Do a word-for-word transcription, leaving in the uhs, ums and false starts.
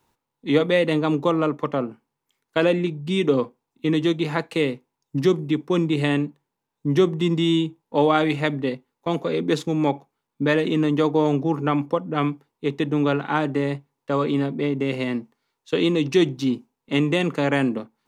yoɓeede ngam gollal potol. Kala liggiiɗo ina jogi hakke jobdi pondi heen. Jobdi ndi o waawi heɓde konko e ɓesgu makko mbele ina jogoo ngurdam poɗɗam e teddungal aade tawa ina ɓeyde heen. So ina jojji e nden ka renndo